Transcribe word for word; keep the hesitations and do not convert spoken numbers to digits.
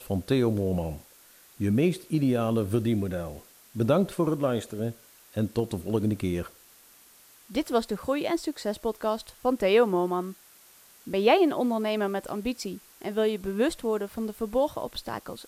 van Theo Moorman, je meest ideale verdienmodel. Bedankt voor het luisteren en tot de volgende keer. Dit was de Groei en Succes podcast van Theo Moorman. Ben jij een ondernemer met ambitie en wil je bewust worden van de verborgen obstakels